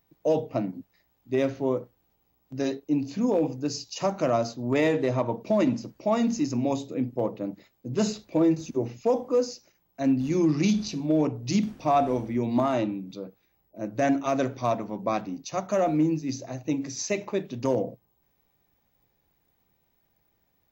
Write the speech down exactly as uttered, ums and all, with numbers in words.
open. Therefore, the in through of this chakras where they have a points, points is the most important. This points your focus and you reach more deep part of your mind uh, than other part of a body. Chakra means is, I think, sacred door.